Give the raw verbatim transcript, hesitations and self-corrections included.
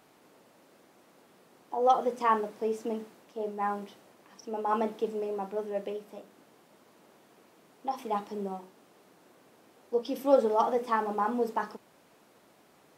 A lot of the time the policeman came round after my mum had given me and my brother a beating. Nothing happened though. Lucky for us, a lot of the time my mum was back up.